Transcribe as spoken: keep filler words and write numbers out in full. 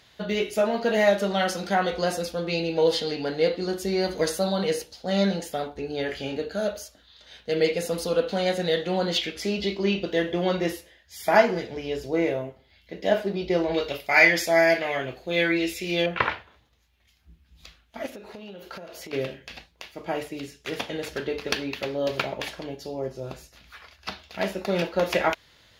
Big, someone could have had to learn some karmic lessons from being emotionally manipulative, or someone is planning something here, King of Cups. They're making some sort of plans and they're doing it strategically, but they're doing this silently as well. Could definitely be dealing with a fire sign or an Aquarius here. Why is the Queen of Cups here for Pisces in this predictive read for love about what's coming towards us? Why is the Queen of Cups here?